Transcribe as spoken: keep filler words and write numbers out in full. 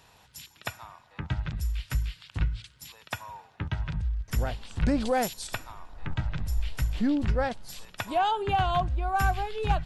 Rats. Big rats. Huge rats. Yo, yo, you're already up